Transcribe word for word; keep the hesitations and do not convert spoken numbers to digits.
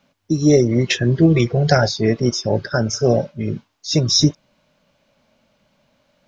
毕业于成都理工大学地球探测与信息。